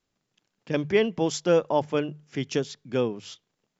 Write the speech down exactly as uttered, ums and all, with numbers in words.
campaign poster often featured girls